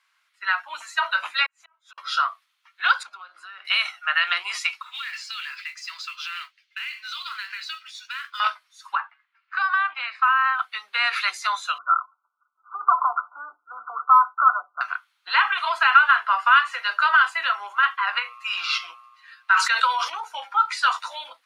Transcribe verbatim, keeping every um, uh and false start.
C'est la position de flexion sur jambe. Là, tu dois te dire, eh, hey, Madame Annie, c'est quoi ça, la flexion sur jambe? Ben, nous autres, on appelle ça plus souvent un squat. Comment bien faire une belle flexion sur jambe? C'est pas compliqué, mais il faut le faire correctement. La plus grosse erreur à ne pas faire, c'est de commencer le mouvement avec tes genoux. Parce que ton genou, il ne faut pas qu'il se retrouve